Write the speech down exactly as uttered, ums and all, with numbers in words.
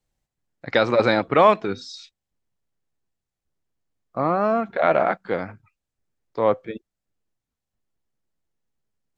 Aquelas lasanhas prontas? Ah, caraca. Top, hein?